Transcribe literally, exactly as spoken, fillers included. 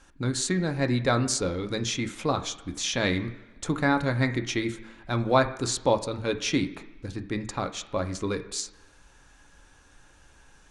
No sooner had he done so than she flushed with shame, took out her handkerchief, and wiped the spot on her cheek that had been touched by his lips.